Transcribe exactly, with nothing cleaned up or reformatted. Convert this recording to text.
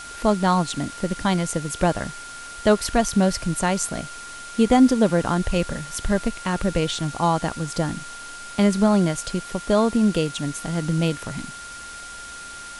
full acknowledgment for the kindness of his brother, though expressed most concisely. He then delivered on paper his perfect approbation of all that was done, and his willingness to fulfill the engagements that had been made for him.